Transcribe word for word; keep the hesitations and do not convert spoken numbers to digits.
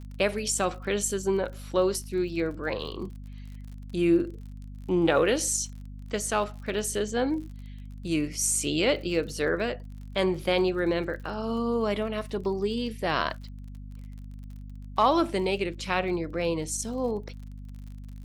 every self-criticism that flows through your brain. You notice the self-criticism, you see it, you observe it, and then you remember, oh, I don't have to believe that. All of the negative chatter in your brain is so